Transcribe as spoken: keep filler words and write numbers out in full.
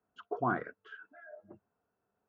It's quiet.